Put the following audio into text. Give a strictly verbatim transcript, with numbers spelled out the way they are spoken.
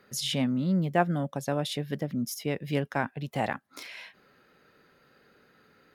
z Ziemi niedawno ukazała się w wydawnictwie Wielka Litera.